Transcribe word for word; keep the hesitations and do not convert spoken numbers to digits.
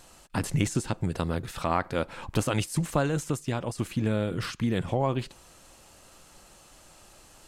Als nächstes hatten wir da mal gefragt, äh, ob das eigentlich Zufall ist, dass die halt auch so viele Spiele in Horrorrichtung